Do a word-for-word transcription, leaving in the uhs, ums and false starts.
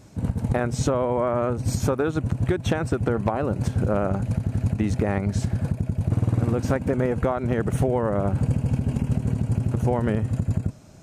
And so, uh, so there's a good chance that they're violent, uh, these gangs. It looks like they may have gotten here before, uh, before me.